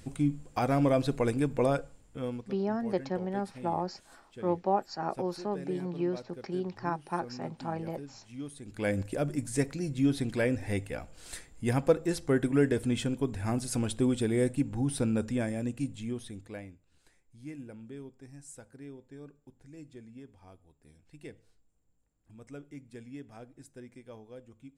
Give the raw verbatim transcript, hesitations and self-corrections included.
क्योंकि आराम आराम से पढ़ेंगे बड़ा Beyond the terminal floors, robots are also being used to clean car parks and toilets. Geosyncline की अब एग्जैक्टली जियोसिंक्लाइन है क्या? यहाँ पर इस पर्टिकुलर डेफिनेशन को ध्यान से समझते हुए चलेगा कि भूसन्नतियाँ यानी कि जियोसिंक्लाइन ये लंबे होते हैं, सकरे होते हैं और उथले जलीय भाग होते हैं। ठीक है, मतलब एक जलीय भाग इस तरीके का होगा जो कि